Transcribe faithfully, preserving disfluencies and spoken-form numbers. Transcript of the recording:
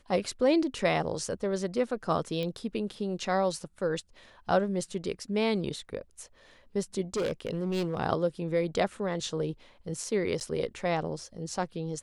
I explained to Traddles that there was a difficulty in keeping King Charles the First out of Mister Dick's manuscripts, Mister Dick, in the meanwhile, looking very deferentially and seriously at Traddles and sucking his